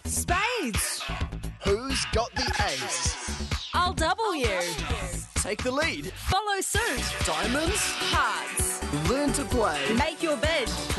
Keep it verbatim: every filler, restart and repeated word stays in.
Spades. Who's got the ace? I'll double you. Take the lead. Follow suit. Diamonds. Hearts. Learn to play. Make your bed.